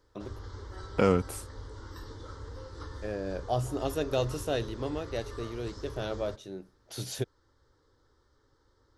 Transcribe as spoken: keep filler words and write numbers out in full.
Evet. Ee, aslında aslında Galatasaraylıyım ama gerçekten Euroleague'de Fenerbahçe'nin tutuyor.